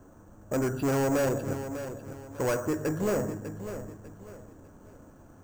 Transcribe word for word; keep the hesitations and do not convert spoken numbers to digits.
under general management. Select it again.